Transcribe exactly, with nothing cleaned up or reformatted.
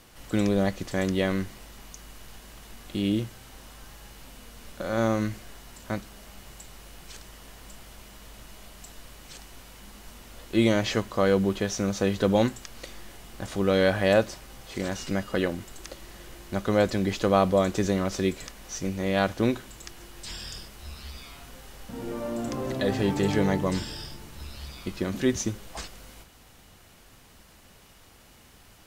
Quindi non è che prendiamo i um, igen, sokkal jobb, úgyhogy ezt össze is dobom. Ne foglalja a helyet, és igen, ezt meghagyom. Na, akkor mehetünk is tovább, a tizennyolcadik szintnél jártunk. Elsegítésből megvan. Itt jön Frici.